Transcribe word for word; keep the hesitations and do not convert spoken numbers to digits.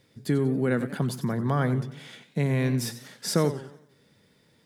do whatever comes to my mind. And so